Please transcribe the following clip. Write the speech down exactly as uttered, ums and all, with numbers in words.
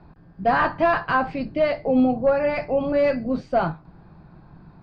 Data afite umugore umwe gusa.